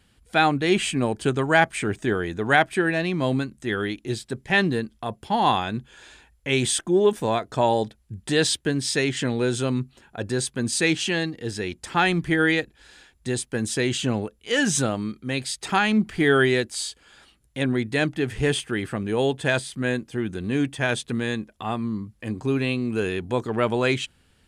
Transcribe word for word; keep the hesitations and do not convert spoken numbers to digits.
foundational to the rapture theory. The rapture at any moment theory is dependent upon a school of thought called dispensationalism. A dispensation is a time period. Dispensationalism makes time periods in redemptive history from the Old Testament through the New Testament, um, including the book of Revelation,